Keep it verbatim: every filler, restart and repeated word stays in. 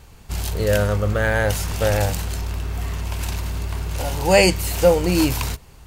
Yeah, I have a mask back. Uh, wait, don't leave.